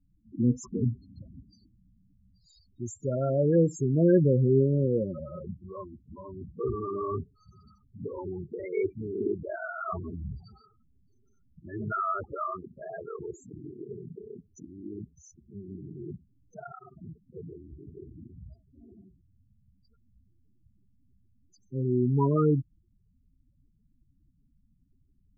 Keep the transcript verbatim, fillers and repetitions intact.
Let's go. Cyrus over here, drunk monster, don't take me down. And not on the battlefield, it keeps me down for the living. Oh my